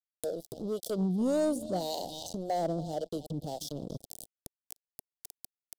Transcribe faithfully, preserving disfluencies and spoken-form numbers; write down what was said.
we can use that to model how to be compassionate.